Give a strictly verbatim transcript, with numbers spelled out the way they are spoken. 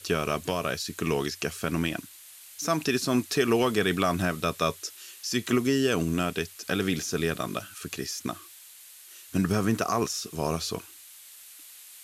göra bara i psykologiska fenomen. Samtidigt som teologer ibland hävdat att psykologi är onödigt eller vilseledande för kristna. Men det behöver inte alls vara så.